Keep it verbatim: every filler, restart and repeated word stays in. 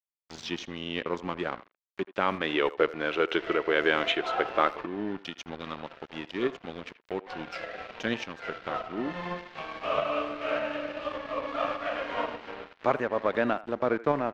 z dziećmi rozmawiamy. Pytamy je o pewne rzeczy, które pojawiają się w spektaklu. Dzieci mogą nam odpowiedzieć, mogą się poczuć częścią spektaklu. Partia Papagena dla barytona